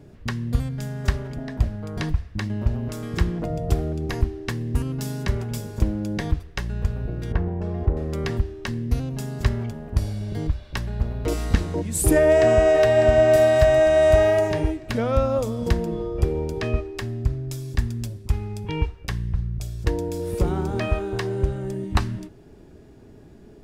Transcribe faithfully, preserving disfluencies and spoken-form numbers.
You say go, fine.